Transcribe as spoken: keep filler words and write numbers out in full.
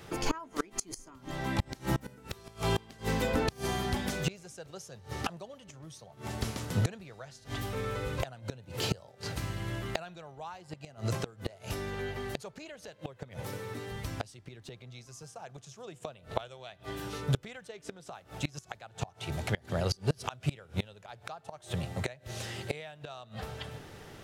of Calvary, Tucson. Jesus said, listen, I'm going to Jerusalem. I'm going to be arrested, and I'm going to be killed. And I'm going to rise again on the third day. And so Peter said, Lord, come here. I see Peter taking Jesus aside, which is really funny, by the way. But Peter takes him aside. Jesus, I got to talk to you. Come here, come here. Listen, this, I'm Peter. You know, the guy, God talks to me, okay? And um,